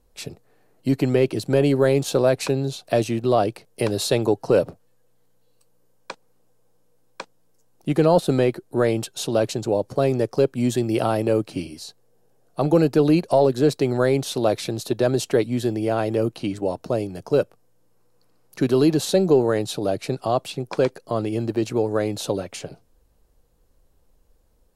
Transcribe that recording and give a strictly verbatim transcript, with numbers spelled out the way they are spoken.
You can make as many range selections as you'd like in a single clip. You can also make range selections while playing the clip using the I and O keys. I'm going to delete all existing range selections to demonstrate using the I and O keys while playing the clip. To delete a single range selection, Option-click on the individual range selection.